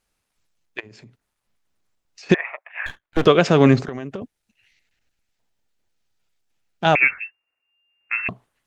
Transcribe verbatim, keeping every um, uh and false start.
Sí, sí. Sí. ¿Tú tocas algún instrumento? Ah,